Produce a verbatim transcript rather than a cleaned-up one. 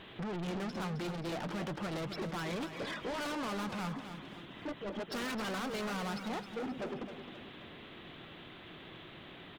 တို့ရေလုံးဆောင်ပေးနေတဲ့အဖွဲ့တစ်ဖွဲ့လည်းဖြစ်ပါတယ်။ဦးရောမောင်လာဖောင်ကြားရပါလားမင်္ဂလာပါဆရာ။